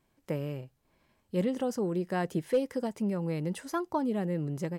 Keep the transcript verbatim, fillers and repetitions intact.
네. 예를 들어서 우리가 딥페이크 같은 경우에는 초상권이라는 문제가